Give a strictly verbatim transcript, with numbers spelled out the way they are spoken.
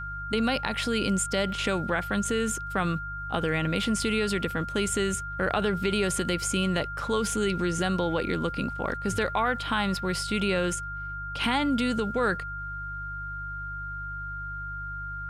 They might actually instead show references from other animation studios or different places or other videos that they've seen that closely resemble what you're looking for. Because there are times where studios can do the work